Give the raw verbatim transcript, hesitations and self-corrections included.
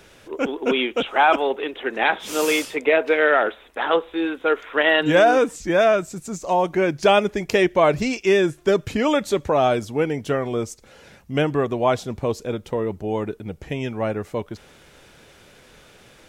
We've traveled internationally together. Our spouses are friends. Yes, yes. It's just all good. Jonathan Capehart, he is the Pulitzer Prize winning journalist, member of the Washington Post editorial board, an opinion writer focused